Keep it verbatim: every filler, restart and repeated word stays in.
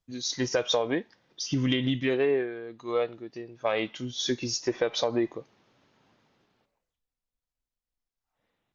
de se laisser absorber, parce qu'il voulait libérer euh, Gohan, Goten, enfin et tous ceux qui s'étaient fait absorber quoi.